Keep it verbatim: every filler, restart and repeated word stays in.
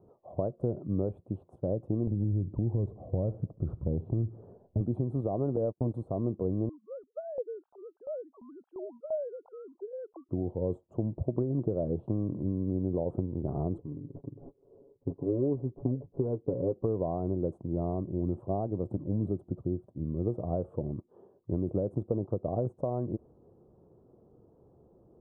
Heute möchte ich zwei Themen, die wir hier durchaus häufig besprechen, ein bisschen zusammenwerfen und zusammenbringen. Durchaus zum Problem gereichen in, in den laufenden Jahren zumindest. Der große Zugpferd bei Apple war in den letzten Jahren ohne Frage, was den Umsatz betrifft, immer das iPhone. Wir haben jetzt letztens bei den Quartalszahlen